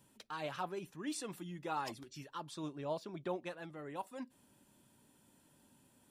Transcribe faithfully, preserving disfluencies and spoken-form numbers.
I have a threesome for you guys, which is absolutely awesome. We don't get them very often.